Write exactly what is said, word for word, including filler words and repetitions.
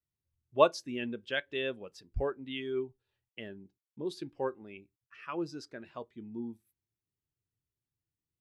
what's the end objective? What's important to you? And most importantly, how is this going to help you move